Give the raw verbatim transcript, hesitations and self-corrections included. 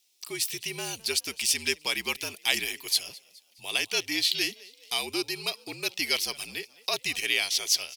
को स्थितिमा जस्तो किसिमले परिवर्तन आइरहेको छ, मलाई त देशले आउँदो दिनमा उन्नति गर्छ भन्ने अति धेरै आशा छ।